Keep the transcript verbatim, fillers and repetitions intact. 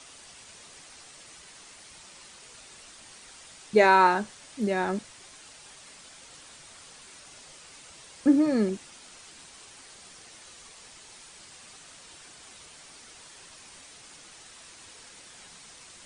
Yeah, yeah. Mhm.